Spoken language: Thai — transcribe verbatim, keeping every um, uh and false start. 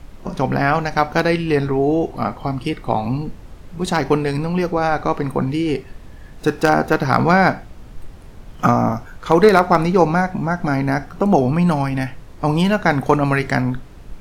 พอจบแล้วนะครับก็ได้เรียนรู้ความคิดของผู้ชายคนหนึ่งต้องเรียกว่าก็เป็นคนที่จะจะจะถามว่าเขาได้รับความนิยมมากมากมายนะต้องบอกว่าไม่น้อยนะเอางี้แล้วกันคนอเมริกัน